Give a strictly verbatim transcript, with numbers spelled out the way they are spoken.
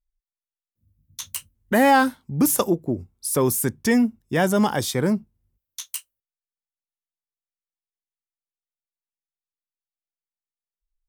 Ɗaya bisa uku sau sittin ya zama ashirin.